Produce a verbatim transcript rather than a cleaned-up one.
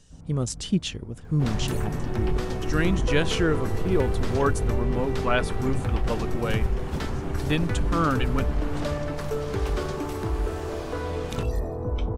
He must teach her with whom she had to do. Strange gesture of appeal towards the remote glass roof of the public way, then turned and went